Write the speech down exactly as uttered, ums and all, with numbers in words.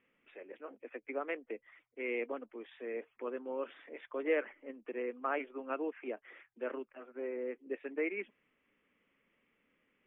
seles, non? Efectivamente, eh, bueno, pois eh, podemos escoller entre máis dunha dúcia de rutas de, de sendeirismo